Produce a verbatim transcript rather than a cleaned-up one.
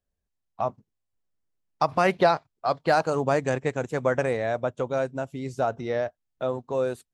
अब अब भाई क्या, अब क्या करूं भाई, घर के खर्चे बढ़ रहे हैं, बच्चों का इतना फीस जाती है, अ, को